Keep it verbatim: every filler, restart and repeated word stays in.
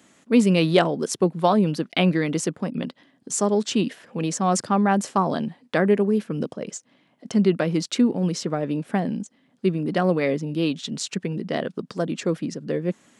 Raising a yell that spoke volumes of anger and disappointment, the subtle chief, when he saw his comrades fallen, darted away from the place, attended by his two only surviving friends, leaving the Delawares engaged in stripping the dead of the bloody trophies of their victims.